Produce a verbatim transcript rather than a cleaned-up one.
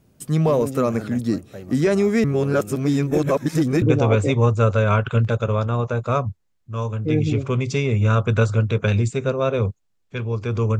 немало странных людей, и я не уверен, он ляться में इन बहुत आपसी नहीं पे तो वैसे ही बहुत ज्यादा है, आठ घंटा करवाना होता है काम, नौ घंटे की शिफ्ट होनी चाहिए, यहाँ पे दस घंटे पहले से करवा रहे हो, फिर बोलते हो दो घंटे